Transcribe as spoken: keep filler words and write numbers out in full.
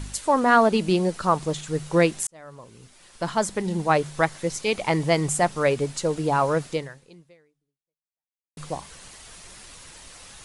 Its formality being accomplished with great ceremony, the husband and wife breakfasted and then separated till the hour of dinner in very cloth.